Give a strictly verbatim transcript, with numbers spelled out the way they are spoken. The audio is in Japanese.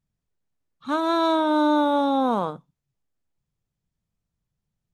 はあ。